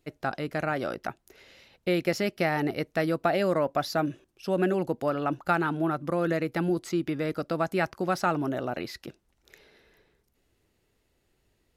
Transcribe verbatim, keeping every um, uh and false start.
että eikä rajoita. Eikä sekään, että jopa Euroopassa, Suomen ulkopuolella, kananmunat, broilerit ja muut siipiveikot ovat jatkuva salmonellariski.